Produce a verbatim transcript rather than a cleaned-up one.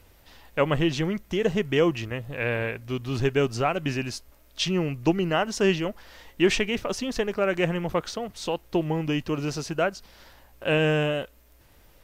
é uma região inteira rebelde, né? É, do, dos rebeldes árabes, eles tinham dominado essa região. E eu cheguei assim, sem declarar guerra a nenhuma facção, só tomando aí todas essas cidades. É,